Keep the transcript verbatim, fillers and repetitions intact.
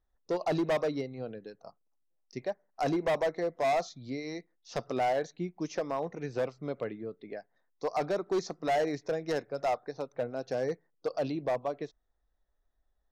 तो अली बाबा ये नहीं होने देता, ठीक है। अली बाबा के पास ये सप्लायर्स की कुछ अमाउंट रिजर्व में पड़ी होती है, तो अगर कोई सप्लायर इस तरह की हरकत आपके साथ करना चाहे तो अली बाबा के